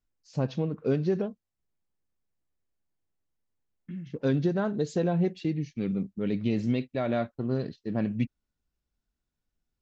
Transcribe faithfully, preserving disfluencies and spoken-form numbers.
Saçmalık. Önceden önceden mesela hep şey düşünürdüm. Böyle gezmekle alakalı işte hani bir